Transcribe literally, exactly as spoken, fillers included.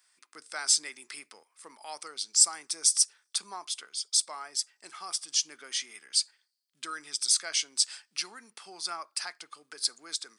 with fascinating people, from authors and scientists to mobsters, spies, and hostage negotiators. During his discussions, Jordan pulls out tactical bits of wisdom